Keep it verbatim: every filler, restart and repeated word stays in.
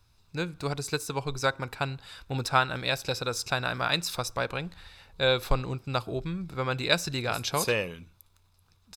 ne, du hattest letzte Woche gesagt, man kann momentan einem Erstklässler das kleine eins mal eins Fass beibringen, äh, von unten nach oben, wenn man die erste Liga das anschaut. Zählen.